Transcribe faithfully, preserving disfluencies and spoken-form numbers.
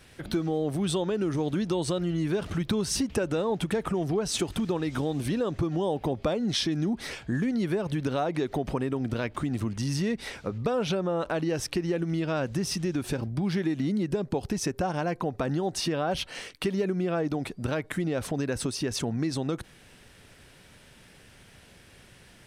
Exactement, on vous emmène aujourd'hui dans un univers plutôt citadin, en tout cas que l'on voit surtout dans les grandes villes, un peu moins en campagne. Chez nous, l'univers du drag, comprenez donc drag queen, vous le disiez. Benjamin, alias Kelly Alumira, a décidé de faire bouger les lignes et d'importer cet art à la campagne anti-R H. Kelly Alumira est donc drag queen et a fondé l'association Maison Nocturne.